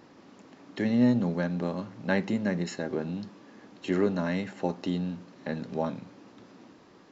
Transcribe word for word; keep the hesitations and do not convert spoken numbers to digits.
twenty nine November nineteen ninety seven zero nine fourteen and one